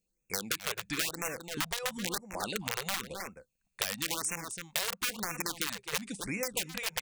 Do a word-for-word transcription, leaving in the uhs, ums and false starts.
എന്റെ ക്രെഡിറ്റുകാരന് ഉപയോഗമുള്ള പല ഗുണങ്ങളുണ്ട്. കഴിഞ്ഞ മാസം മാസം എയർപോർട്ട് ബാങ്കിലേക്ക് എനിക്ക് ഫ്രീ ആയിട്ട് എൻട്രി കിട്ടി.